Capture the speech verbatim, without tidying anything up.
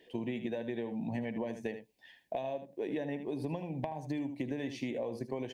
توري کې دا ډېر مهم اډوایس دی. یعنی زمونږ بحث ډېر کېدلی شي او زه کولی